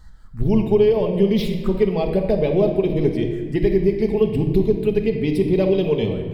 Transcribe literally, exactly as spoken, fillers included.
ভুল করে অঞ্জলি শিক্ষকের মার্কারটা ব্যবহার করে ফেলেছে, যেটাকে দেখলে কোনো যুদ্ধক্ষেত্র থেকে বেঁচে ফেরা বলে মনে হয়।